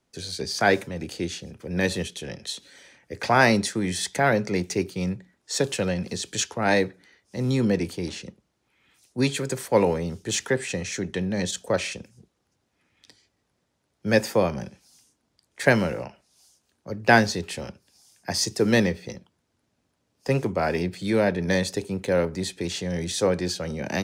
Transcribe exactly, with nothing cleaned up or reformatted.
This is a psych medication for nursing students. A client who is currently taking sertraline is prescribed a new medication. Which of the following prescription should the nurse question? Metformin, Tramadol, or Danzitron, acetaminophen? Think about it. If you are the nurse taking care of this patient, or you saw this on your